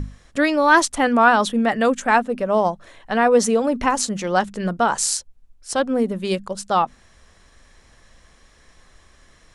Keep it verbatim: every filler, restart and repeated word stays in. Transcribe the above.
During the last ten miles, we met no traffic at all, and I was the only passenger left in the bus. Suddenly, the vehicle stopped.